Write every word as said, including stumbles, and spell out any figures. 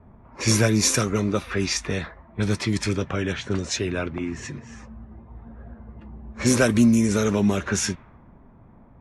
Sizler Instagram'da, Face'te ya da Twitter'da paylaştığınız şeyler değilsiniz. Sizler bindiğiniz araba markası